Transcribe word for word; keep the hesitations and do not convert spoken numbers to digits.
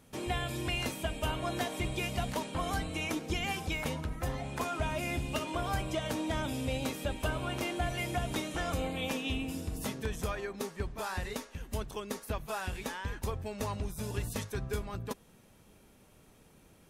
Move your body, montre-nous que ça varie. Réponds-moi Muzuri si je te demande ton